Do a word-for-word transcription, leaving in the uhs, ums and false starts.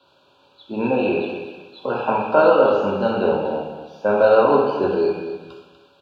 Yenna-as: ur ḥemmeq ara ɣer-sent anda bnan, s tamara ur d-terriḍ.